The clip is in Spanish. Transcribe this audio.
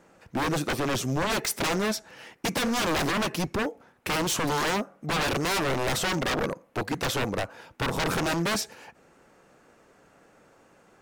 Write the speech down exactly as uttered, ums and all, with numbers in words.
viviendo situaciones muy extrañas, y también la de un equipo que en su día gobernado en la sombra, bueno, poquita sombra, por Jorge Méndez,